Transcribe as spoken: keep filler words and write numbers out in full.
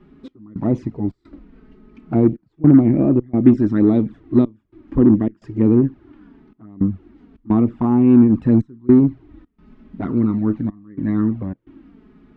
my bicycles. I one of my other hobbies is I love love putting bikes together, um, modifying intensively. That one I'm working on right now, but